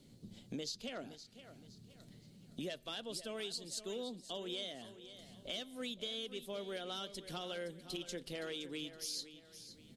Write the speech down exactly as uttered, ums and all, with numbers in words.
Miss Kara, you have Bible stories in school? Oh, yeah. Every day before we're allowed to color, Teacher Carrie reads